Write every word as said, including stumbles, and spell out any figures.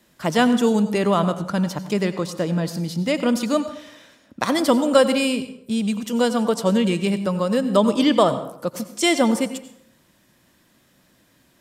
가장 좋은 때로 아마 북한은 잡게 될 것이다 이 말씀이신데, 그럼 지금 많은 전문가들이 이 미국 중간선거 전을 얘기했던 거는 너무 일 번, 그러니까 국제정세